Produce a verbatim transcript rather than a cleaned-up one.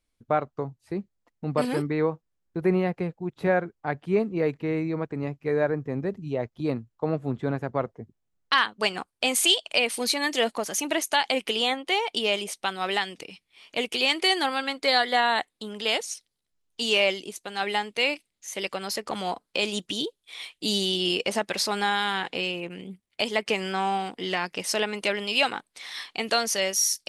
parto, ¿sí? Un parto Ujú. en vivo. Tú tenías que escuchar a quién y a qué idioma tenías que dar a entender y a quién. ¿Cómo funciona esa parte? Ah, bueno, en sí eh, funciona entre dos cosas. Siempre está el cliente y el hispanohablante. El cliente normalmente habla inglés y el hispanohablante se le conoce como L E P y esa persona em, es la que no, la que solamente habla un idioma. Entonces,